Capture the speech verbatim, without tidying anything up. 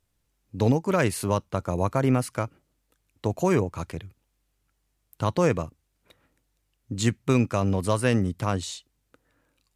どのくらい座ったかわかりますかと声をかける。例えば、じゅっぷんかんの座禅に対し、